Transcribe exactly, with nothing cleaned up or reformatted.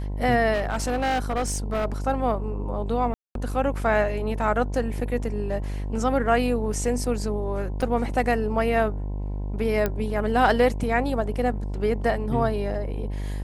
آه عشان انا خلاص ب- بختار مو- موضوع مشروع التخرج، فيعني تعرضت لفكرة ال- نظام الري والسنسورز، والتربة محتاجة المية بي- بيعمل لها اليرت يعني، وبعد كده بت- بيبدأ ان هو مم. ي-